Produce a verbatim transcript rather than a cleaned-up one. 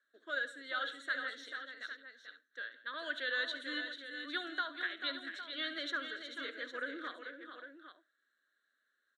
或者是要去散散心，对。然后我觉得其实不用到改变自己，因为内向者其实也可以活得很好，活得很好。